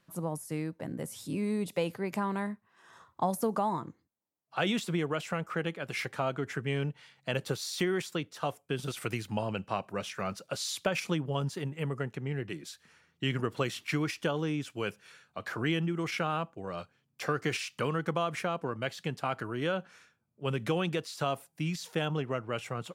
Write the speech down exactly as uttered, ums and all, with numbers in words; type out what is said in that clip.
bowl soup and this huge bakery counter, also gone. I used to be a restaurant critic at the Chicago Tribune, and it's a seriously tough business for these mom-and-pop restaurants, especially ones in immigrant communities. You can replace Jewish delis with a Korean noodle shop or a Turkish doner kebab shop or a Mexican taqueria. When the going gets tough, these family-run restaurants